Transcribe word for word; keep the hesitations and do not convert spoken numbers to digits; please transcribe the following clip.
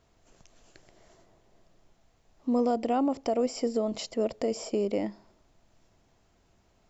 мылодрама второй сезон четвертая серия